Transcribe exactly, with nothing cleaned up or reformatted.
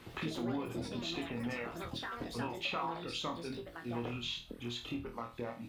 piece of wood that's been sticking there, a little chalk or something, you know, just, just keep it like that.